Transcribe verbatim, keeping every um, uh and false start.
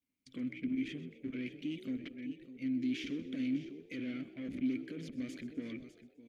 contribution were a key component in the Showtime era of Lakers basketball.